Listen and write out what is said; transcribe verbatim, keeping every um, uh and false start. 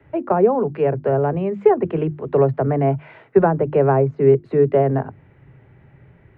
aikaa joulukiertoilla, niin sieltäkin lipputulosta menee hyvän tekeväisyyteen